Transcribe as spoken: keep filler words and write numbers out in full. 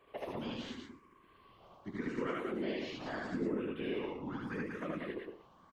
Because Reclamation has more to do with the country.